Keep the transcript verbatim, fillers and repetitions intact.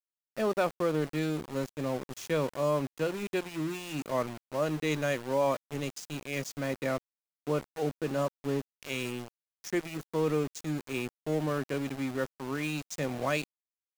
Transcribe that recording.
And without further ado, let's get on with the show. Um, W W E on Monday Night Raw, N X T, and SmackDown would open up with a tribute photo to a former W W E referee, Tim White.